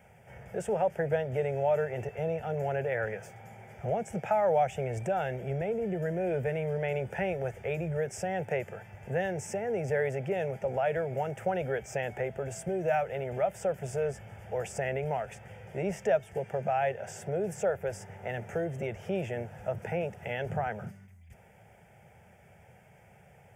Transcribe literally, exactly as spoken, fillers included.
This will help prevent getting water into any unwanted areas. And once the power washing is done, you may need to remove any remaining paint with eighty grit sandpaper. Then sand these areas again with the lighter one twenty grit sandpaper to smooth out any rough surfaces or sanding marks. These steps will provide a smooth surface and improves the adhesion of paint and primer.